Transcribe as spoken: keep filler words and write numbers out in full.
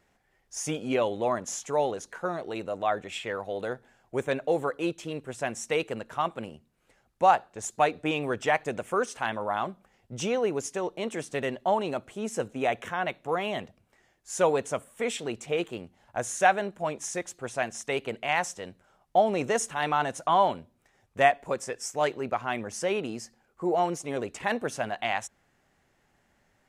C E O Lawrence Stroll is currently the largest shareholder with an over eighteen percent stake in the company. But despite being rejected the first time around, Geely was still interested in owning a piece of the iconic brand. So it's officially taking a seven point six percent stake in Aston, only this time on its own. That puts it slightly behind Mercedes, who owns nearly ten percent of Aston.